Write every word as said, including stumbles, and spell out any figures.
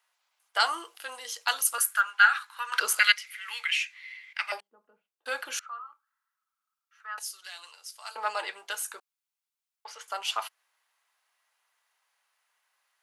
Dann finde ich, alles, was danach kommt, ist relativ logisch. Aber ich glaube, dass Türkisch schon schwer zu lernen ist. Vor allem, wenn man eben das gewöhnt ist, dann schafft